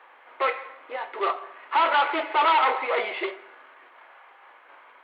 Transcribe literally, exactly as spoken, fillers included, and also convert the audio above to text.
طيب يا ترى هذا في الصلاة أو في أي شيء؟